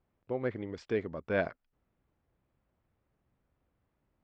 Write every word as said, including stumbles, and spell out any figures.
Don't make any mistake about that.